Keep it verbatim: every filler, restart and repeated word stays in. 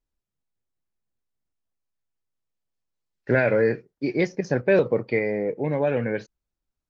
Claro, eh, y es que es el pedo porque uno va a la universidad